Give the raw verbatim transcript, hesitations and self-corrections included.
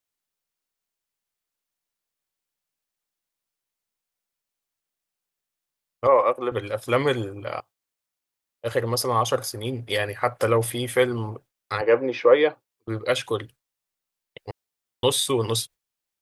اه اغلب الافلام ال- اخر مثلا عشر سنين، يعني حتى لو في فيلم عجبني شويه مبيبقاش كله، نص ونص.